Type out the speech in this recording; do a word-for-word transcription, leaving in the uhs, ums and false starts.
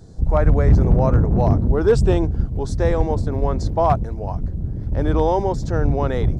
quite a ways in the water to walk, where this thing will stay almost in one spot and walk, and it'll almost turn one eighty.